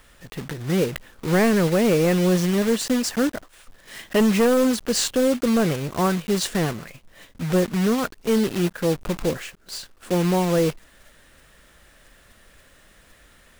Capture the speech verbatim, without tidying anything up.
that had been made ran away and was never since heard of, and Jones bestowed the money on his family, but not in equal proportions, for Molly